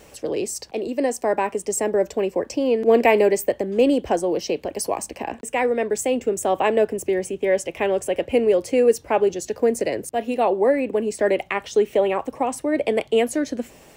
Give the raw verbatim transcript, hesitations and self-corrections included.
it's released. And even as far back as December of twenty fourteen, one guy noticed that the mini puzzle was shaped like a swastika. This guy remembers saying to himself, I'm no conspiracy theorist, it kind of looks like a pinwheel too, it's probably just a coincidence. But he got worried when he started actually filling out the crossword, and the answer to the